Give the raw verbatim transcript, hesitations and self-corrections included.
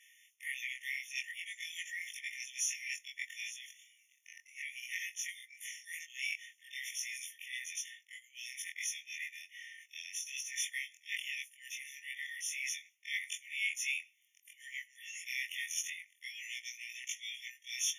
barely drafted or even go undrafted because of his size, but because of, you know, he had two incredibly productive seasons for Kansas. Mike Williams might be somebody that uh, still sticks around. Like, he had a fourteen hundred yard season back in twenty eighteen for a really bad Kansas team. Going up another twelve hundred plus